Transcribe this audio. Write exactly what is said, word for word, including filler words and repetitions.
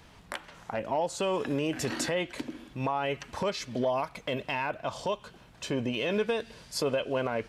I also need to take my push block and add a hook to the end of it so that when I